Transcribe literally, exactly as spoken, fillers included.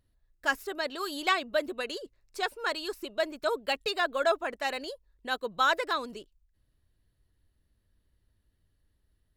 కస్టమర్లు ఇలా ఇబ్బంది పడి, చెఫ్ మరియు సిబ్బందితో గట్టిగా గొడవ పడతారని నాకు బాధగా ఉంది.